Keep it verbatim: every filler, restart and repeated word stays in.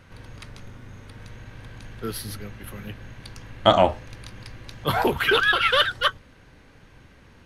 This is gonna be funny. Uh-oh. Oh, God.